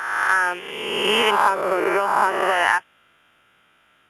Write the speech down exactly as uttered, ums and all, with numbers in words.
Um, you can talk about real talk about